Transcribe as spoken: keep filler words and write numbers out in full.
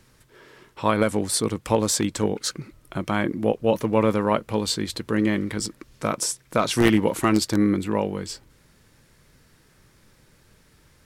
high-level sort of policy talks about what what the what are the right policies to bring in, because that's that's really what Frans Timmermans' role is.